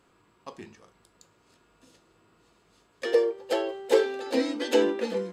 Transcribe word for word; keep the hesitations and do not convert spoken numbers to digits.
Hope you enjoy.